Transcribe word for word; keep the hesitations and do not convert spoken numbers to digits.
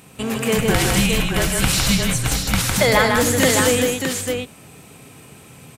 Landest du